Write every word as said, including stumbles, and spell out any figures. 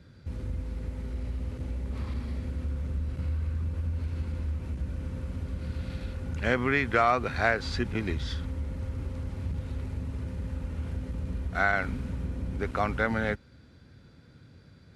Every dog has syphilis, and they contaminate